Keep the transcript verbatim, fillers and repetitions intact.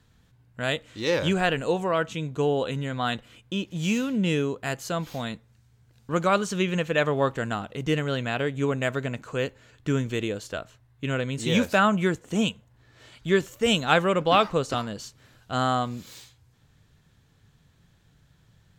right? Yeah. You had an overarching goal in your mind. You knew at some point, regardless of even if it ever worked or not, it didn't really matter. You were never going to quit doing video stuff. You know what I mean? So yes. you found your thing. Your thing. I wrote a blog post on this. Um,